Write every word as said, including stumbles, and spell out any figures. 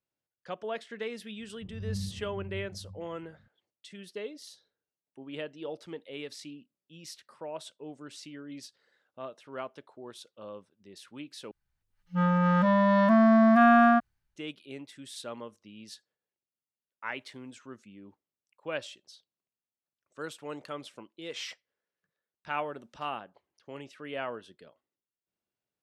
couple extra days. We usually do this show and dance on Tuesdays, but we had the Ultimate A F C East crossover series uh, throughout the course of this week. So dig into some of these iTunes review questions. First one comes from Ish, Power to the Pod, twenty-three hours ago.